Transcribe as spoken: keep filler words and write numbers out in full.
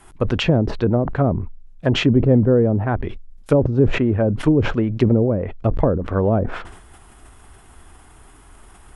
But the chance did not come, and she became very unhappy, felt as if she had foolishly given away a part of her life.